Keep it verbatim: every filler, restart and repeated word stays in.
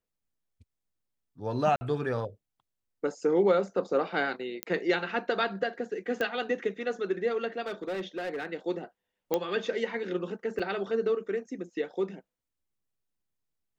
والله على الدغري اه. بس هو يا اسطى بصراحه يعني كان يعني حتى بعد بتاعت كاس كاس العالم ديت كان في ناس مدريديه يقول لك لا ما ياخدهاش، لا يا جدعان ياخدها. هو ما عملش اي حاجه غير انه خد كاس العالم وخد الدوري الفرنسي، بس ياخدها.